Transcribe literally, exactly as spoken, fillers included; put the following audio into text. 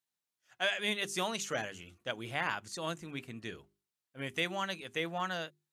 I mean, it's the only strategy that we have. It's the only thing we can do. I mean, if they want to, if they want to